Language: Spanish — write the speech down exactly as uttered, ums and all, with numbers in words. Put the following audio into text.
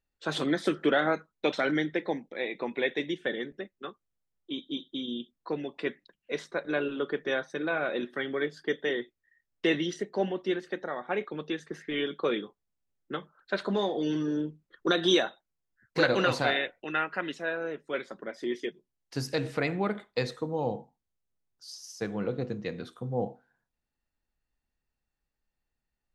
O sea, son una estructura totalmente com- eh, completa y diferente, ¿no? Y, y, y como que esta, la- lo que te hace la, el framework es que te, te dice cómo tienes que trabajar y cómo tienes que escribir el código, ¿no? O sea, es como un, una guía, una, Claro, o una, sea, eh, una camisa de fuerza, por así decirlo. entonces el framework es como, según lo que te entiendo, es como